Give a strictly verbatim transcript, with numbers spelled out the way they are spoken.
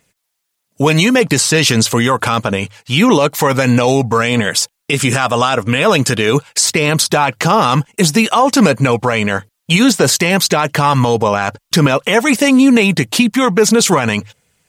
When you make decisions for your company, you look for the no-brainers. If you have a lot of mailing to do, Stamps dot com is the ultimate no-brainer. Use the Stamps dot com mobile app to mail everything you need to keep your business running